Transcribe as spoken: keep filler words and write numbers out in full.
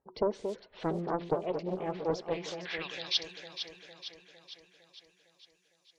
Test fanden auf der Eglin Air Force Base statt.